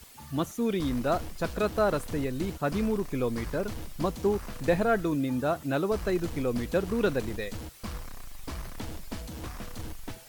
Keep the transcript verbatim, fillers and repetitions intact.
ಮಸ್ಸೂರಿಯಿಂದ ಚಕ್ರತಾ ರಸ್ತೆಯಲ್ಲಿ ಹದಿಮೂರು ಕಿಲೋಮೀಟರ್ ಮತ್ತು ಡೆಹ್ರಾಡೂನ್ನಿಂದ ನಲವತ್ತೈದು ಕಿಲೋಮೀಟರ್ ದೂರದಲ್ಲಿದೆ.